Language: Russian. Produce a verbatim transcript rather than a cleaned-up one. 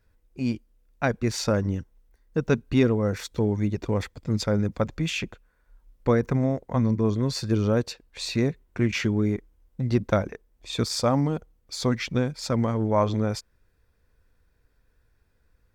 и описание. Это первое, что увидит ваш потенциальный подписчик, поэтому оно должно содержать все ключевые детали. Все самое сочное, самое важное.